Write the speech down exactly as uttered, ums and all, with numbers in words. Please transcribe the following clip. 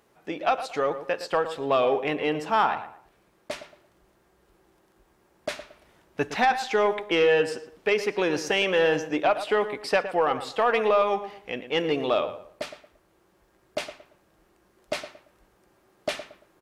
the upstroke that starts low and ends high. The tap stroke is basically the same as the upstroke, except for I'm starting low and ending low.